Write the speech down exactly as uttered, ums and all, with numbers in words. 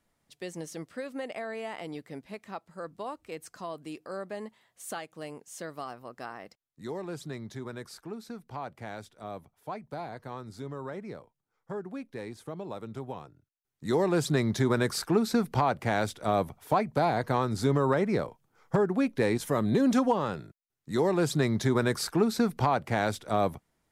business improvement area, and you can pick up her book. It's called The Urban Cycling Survival Guide. You're listening to an exclusive podcast of Fight Back on Zoomer Radio, heard weekdays from eleven to one. You're listening to an exclusive podcast of Fight Back on Zoomer Radio, heard weekdays from noon to one. You're listening to an exclusive podcast of